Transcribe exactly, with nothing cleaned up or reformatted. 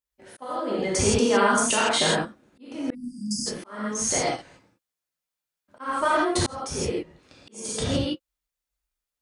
Following the T D R structure, you can move to the final step. Our final top tip is to keep